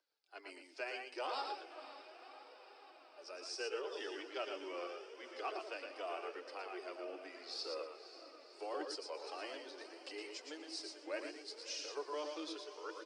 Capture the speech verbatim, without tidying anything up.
I mean, thank God. As I said earlier, we've got to uh, we've got to thank God every time we have all these uh, farts and matayim and engagements and weddings and sheva brachos and birthdays.